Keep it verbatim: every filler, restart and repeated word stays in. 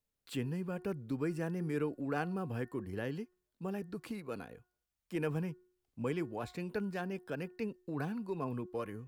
चेन्नईबाट Dubai जाने मेरो उडानमा भएको ढिलाइले मलाई दुःखी बनायो किनभने मैले वासिङ्टन जाने कनेक्टिङ उडान गुमाउनु पर्यो।